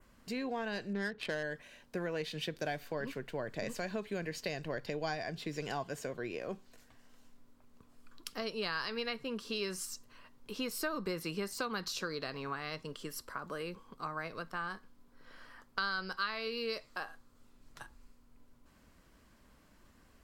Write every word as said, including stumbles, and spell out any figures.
do want to nurture the relationship that I've forged with Duarte. So I hope you understand, Duarte, why I'm choosing Elvis over you. Uh, yeah, I mean, I think he's he's so busy. He has so much to read anyway. I think he's probably all right with that. Um, I... Uh,